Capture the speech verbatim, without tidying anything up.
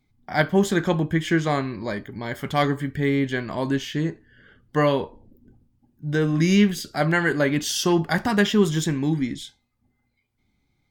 I posted a couple pictures on like my photography page and all this shit, bro. The leaves, I've never like. It's so. I thought that shit was just in movies.